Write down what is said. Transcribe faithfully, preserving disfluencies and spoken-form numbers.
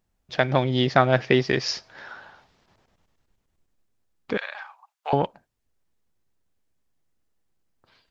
传统意义上的 thesis。对，我